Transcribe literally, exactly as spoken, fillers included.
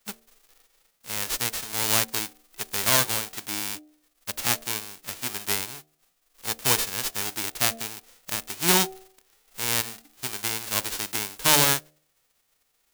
And snakes are more likely, if they are going to be attacking a human being or poisonous, they will be attacking at the heel, and human beings obviously being taller,